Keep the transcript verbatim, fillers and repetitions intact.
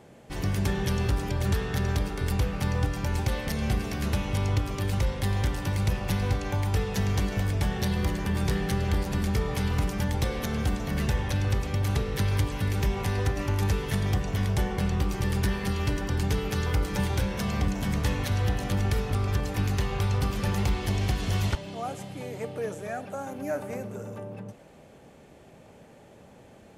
Representa a minha vida.